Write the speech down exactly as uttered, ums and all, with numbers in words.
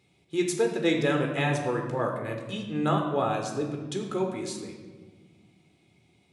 He had spent the day down at Asbury Park and had eaten not wisely but too copiously.